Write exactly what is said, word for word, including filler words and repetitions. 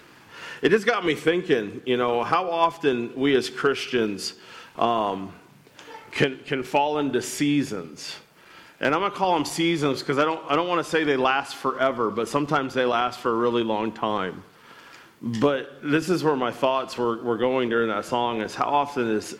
It just got me thinking, you know, how often we as Christians um, can can fall into seasons. And I'm going to call them seasons because I don't I don't want to say they last forever, but sometimes they last for a really long time. But this is where my thoughts were, were going during that song, is how often is